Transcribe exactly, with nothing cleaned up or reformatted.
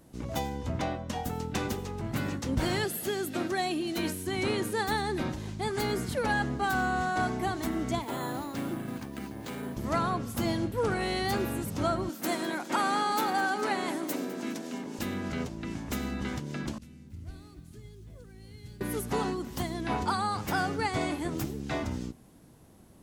This is the rainy season, and there's trouble coming down. Frogs in princess clothing are all around. Frogs in princess clothing are all around.